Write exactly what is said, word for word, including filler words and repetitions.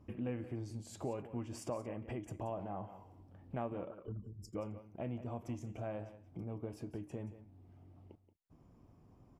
Leverkusen's squad will just start getting picked apart now. Now that it's gone, any half-decent player, they'll go to a big team.